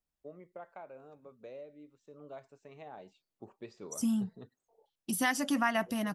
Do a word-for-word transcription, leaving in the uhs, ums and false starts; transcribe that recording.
come pra caramba, bebe e você não gasta cem reais por pessoa. Sim. E você acha que vale a pena